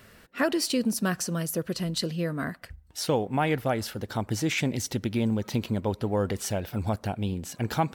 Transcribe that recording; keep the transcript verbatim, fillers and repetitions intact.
How do students maximise their potential here, Mark? So my advice for the composition is to begin with thinking about the word itself and what that means. And comp-